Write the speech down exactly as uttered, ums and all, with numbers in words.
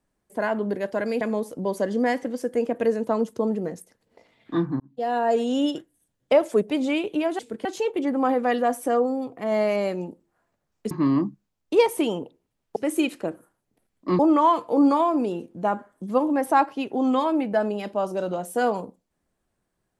mestrado, obrigatoriamente, é bolsário de mestre, você tem que apresentar um diploma de mestre. Uhum. E aí, eu fui pedir, e eu já, porque eu tinha pedido uma revalidação, é, uhum. e assim, específica. Uhum. O, no, o nome da... Vamos começar aqui, o nome da minha pós-graduação